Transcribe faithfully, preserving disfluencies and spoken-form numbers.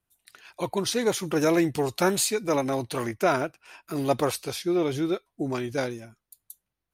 El Consell va subratllar la importància de la neutralitat en la prestació de l'ajuda humanitària.